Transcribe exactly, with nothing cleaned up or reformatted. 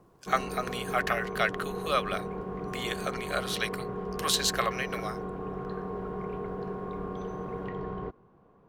आं आंनि आधार कार्डखौ होआब्ला बियो आंनि आर'जलाइखौ प्रसेस खालामनाय नङा।